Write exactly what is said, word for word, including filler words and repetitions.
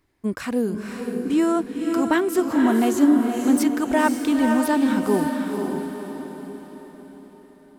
ओंखारो। बियो गोबां जोखोम मोननायजों मोनसे गोब्राब गेलेमु जानो हागौ।